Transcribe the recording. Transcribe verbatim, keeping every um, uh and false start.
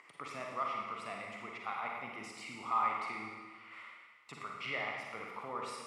percent rushing percentage, which I think is too high to to project, but of course